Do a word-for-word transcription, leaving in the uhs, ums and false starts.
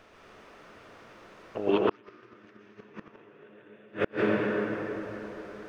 Olur.